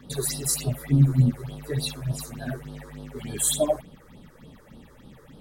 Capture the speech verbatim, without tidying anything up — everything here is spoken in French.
une association féminine d'éducation nationale, et le centre